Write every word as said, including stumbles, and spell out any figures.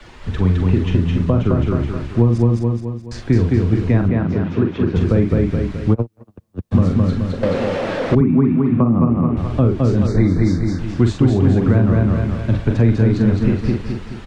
Between kitchen and buttery was was was was filled with gamins and flitches of baby well wheat wheat wheat barn, oats and peas restored in the granary, and potatoes in a pit.